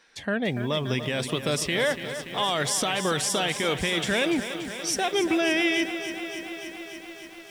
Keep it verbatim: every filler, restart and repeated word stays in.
Turning lovely guest with us here, our cyber psycho patron, Seven Blade.